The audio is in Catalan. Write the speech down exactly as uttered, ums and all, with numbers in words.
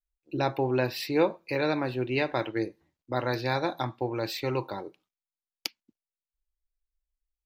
La població era de majoria berber barrejada amb població local.